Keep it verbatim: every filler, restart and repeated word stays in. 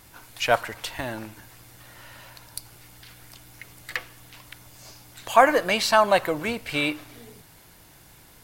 chapter ten. Part of it may sound like a repeat,